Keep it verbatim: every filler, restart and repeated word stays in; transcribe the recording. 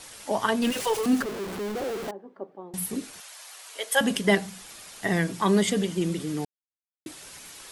O annemin babamın kafasında o sayfa kapansın. E tabii ki de e, anlaşabildiğim birinin olsun.